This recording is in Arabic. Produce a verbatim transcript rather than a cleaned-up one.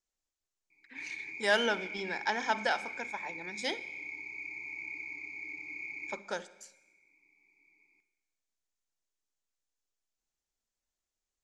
يلا بينا، انا هبدأ افكر في حاجة. ماشي، فكرت.